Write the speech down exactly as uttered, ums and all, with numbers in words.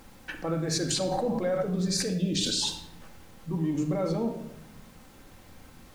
para a decepção completa dos extremistas. Domingos Brazão